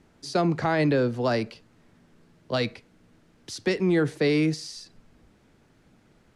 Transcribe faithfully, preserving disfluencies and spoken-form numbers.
some kind of like, like spit in your face,